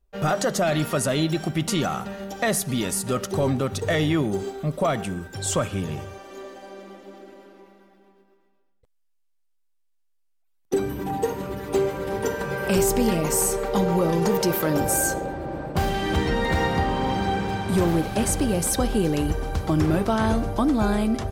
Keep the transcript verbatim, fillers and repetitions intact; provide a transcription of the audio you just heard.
Pata taarifa zaidi kupitia s b s dot com dot a u mkwaju Swahili. S B S, a world of difference. You're with S B S Swahili on mobile, online